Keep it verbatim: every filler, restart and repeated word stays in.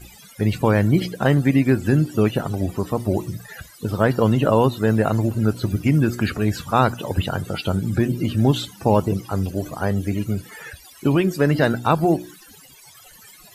Wenn ich vorher nicht einwillige, sind solche Anrufe verboten. Es reicht auch nicht aus, wenn der Anrufende zu Beginn des Gesprächs fragt, ob ich einverstanden bin. Ich muss vor dem Anruf einwilligen. Übrigens, wenn ich ein Abo